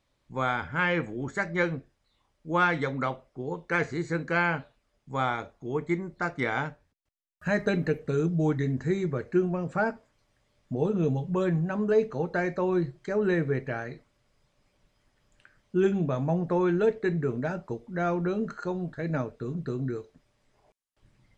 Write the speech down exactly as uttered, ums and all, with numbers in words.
và hai vụ sát nhân qua giọng đọc của ca sĩ Sơn Ca và của chính tác giả. Hai tên trật tự Bùi Đình Thi và Trương Văn Phát, mỗi người một bên nắm lấy cổ tay tôi kéo lê về trại. Lưng và mông tôi lết trên đường đá cục đau đớn không thể nào tưởng tượng được.